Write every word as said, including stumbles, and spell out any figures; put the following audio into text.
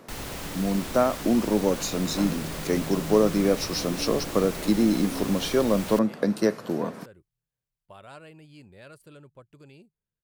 Muntar un robot senzill que incorpora diversos sensors per adquirir informació en l'entorn en què actua. పరారైన ఈ నేరస్తులను పట్టుకుని